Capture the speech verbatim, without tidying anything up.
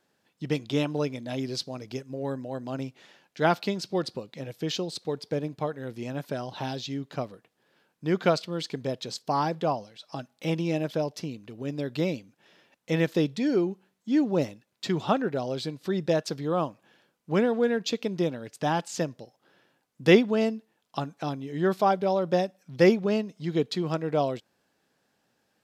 You've been gambling and now you just want to get more and more money? DraftKings Sportsbook, an official sports betting partner of the N F L, has you covered. New customers can bet just five dollars on any N F L team to win their game. And if they do, you win two hundred dollars in free bets of your own. Winner, winner, chicken dinner. It's that simple. They win on, on your five dollar bet. They win, you get two hundred dollars.